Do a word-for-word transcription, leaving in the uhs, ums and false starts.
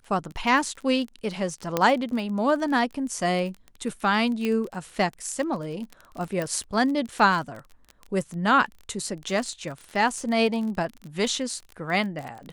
For the past week, it has delighted me more than I can say to find you a facsimile of your splendid father, with naught to suggest your fascinating but vicious granddad.